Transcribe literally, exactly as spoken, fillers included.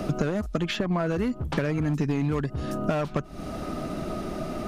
ಪರೀಕ್ಷಾ ಮಾದರಿ ಕೆಳಗಿನಂತಿದೆ. ಇಲ್ಲಿ ನೋಡಿ,